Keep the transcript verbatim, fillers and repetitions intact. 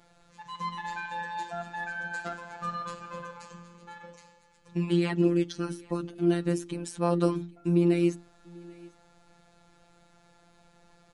Мирно личност под небеским сводом, мине из